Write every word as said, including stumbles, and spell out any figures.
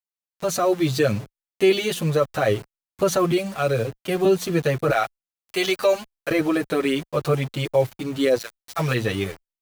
फोसाव बिजों, टेली सुंजाबथाय, फोसावदिं आरो cable सिबिथायफोरा telecom regulatory authority of इन्डियाजों सामलायजायो।